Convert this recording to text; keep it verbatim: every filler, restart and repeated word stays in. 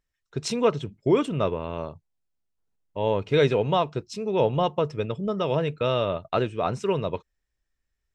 그 친구한테 좀 보여줬나 봐. 어, 걔가 이제 엄마 그 친구가 엄마 아빠한테 맨날 혼난다고 하니까 아들 좀 안쓰러웠나 봐.